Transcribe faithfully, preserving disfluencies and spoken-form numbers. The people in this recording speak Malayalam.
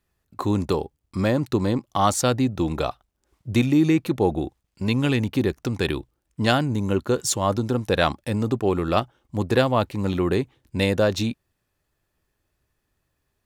ഖൂൻ ദോ, മേം തുമേം ആസാദീ ദൂംഗാ, ദില്ലിയിലേക്ക് പോകൂ, നിങ്ങൾ എനിക്ക് രക്തം തരൂ, ഞാൻ നിങ്ങൾക്ക് സ്വാതന്ത്ര്യം തരാം എന്നതുപോലുള്ള മുദ്രാവാക്യങ്ങളിലൂടെ നേതാജി